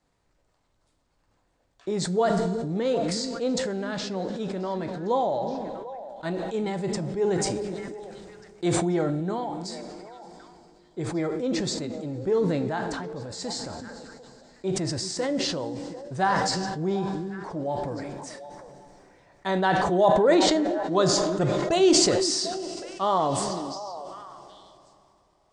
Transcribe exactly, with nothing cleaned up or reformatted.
is what makes international economic law an inevitability. If we are not, if we are interested in building that type of a system, it is essential that we cooperate. And that cooperation was the basis of